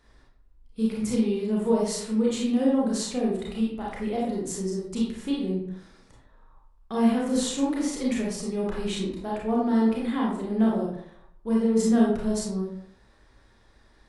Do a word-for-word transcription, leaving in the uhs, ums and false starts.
He continued in a voice from which he no longer strove to keep back the evidences of deep feeling. "I have the strongest interest in your patient that one man can have in another, where there is no personal